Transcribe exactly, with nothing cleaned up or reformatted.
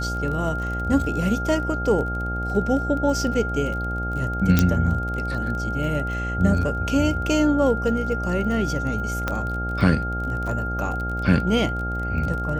してはなんかやりたいことをほぼほぼ全てやってきたなって感じで、うん、なんか経験はお金で買えないじゃないですか、はい、なかなか、はい、ね、だから